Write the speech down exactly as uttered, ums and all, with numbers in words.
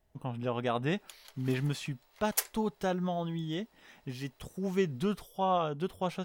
quand je l'ai regardé, mais je me suis pas totalement ennuyé. J'ai trouvé deux trois, deux, trois choses